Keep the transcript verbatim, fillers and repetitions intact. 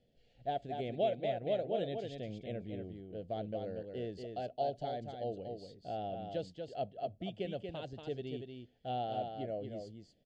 after the game. What man, what what an interesting interview Von Miller is at all times, always. Um, just just a, a beacon of positivity. Uh, you know, he's